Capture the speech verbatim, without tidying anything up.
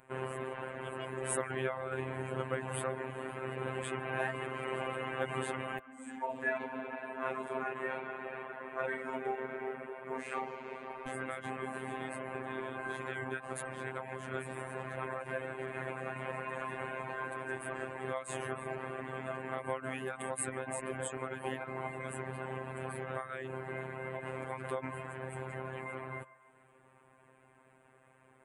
صلي عليه لبيك صلي Avant lui, il y a trois semaines, c'était M. Maleville. Pareil, fantôme.